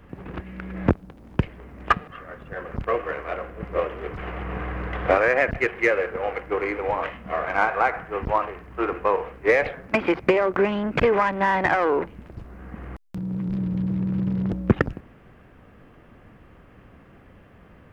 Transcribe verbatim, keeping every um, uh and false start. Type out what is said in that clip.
Chairman's program, I don't think so. Well, they have to get together if they want me to go to either one. All right. And I'd like to go to one to include them both. Yes? Missus Bill Green, two one nine zero.